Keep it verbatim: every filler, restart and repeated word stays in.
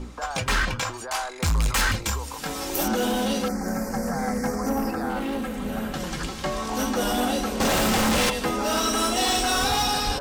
Cultural, económico, comercial.